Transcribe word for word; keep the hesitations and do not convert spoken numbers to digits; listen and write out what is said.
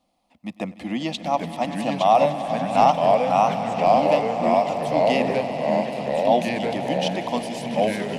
Mit dem Pürierstab fein zermahlen, nach und nach Olivenöl dazugeben, auf die gewünschte Konsistenz